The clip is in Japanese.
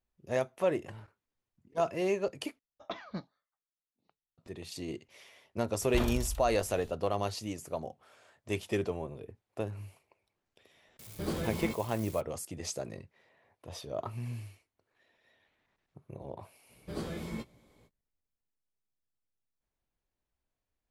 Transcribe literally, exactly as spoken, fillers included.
やっぱり、いや、映画、結構やってるし、なんかそれにインスパイアされたドラマシリーズとかもできてると思うので、た結構ハンニバルは好きでしたね。私は。あの、